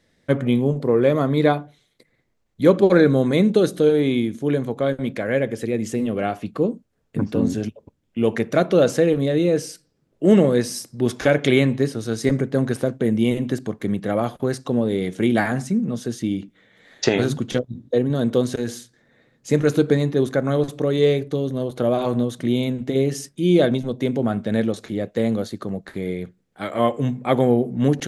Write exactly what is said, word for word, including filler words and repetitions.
No hay ningún problema. Mira, yo por el momento estoy full enfocado en mi carrera, que sería diseño gráfico. Ujú. Entonces, lo que trato de hacer en mi día a día es, uno, es buscar clientes, o sea, siempre tengo que estar pendientes porque mi trabajo es como de freelancing. No sé si has Sí, escuchado el término. Entonces, siempre estoy pendiente de buscar nuevos proyectos, nuevos trabajos, nuevos clientes y al mismo tiempo mantener los que ya tengo, así como que ha- ha- un- hago mucho